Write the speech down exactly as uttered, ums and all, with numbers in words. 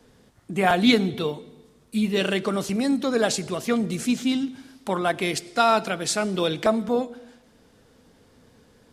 de aliento y de reconocimiento de la situación difícil por la que está atravesando el campo